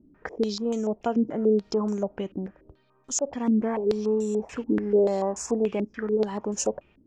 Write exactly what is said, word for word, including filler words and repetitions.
أكسجين واضطريت أني نديهم لوبيتال. شكرا كاع اللي ثول فولي دانتي والله العظيم شكرا.